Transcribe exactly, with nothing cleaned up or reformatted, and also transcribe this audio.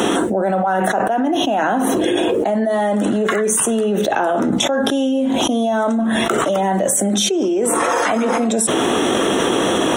We're going to want to cut them in half. And then you've received um, turkey, ham, and some cheese. And you can just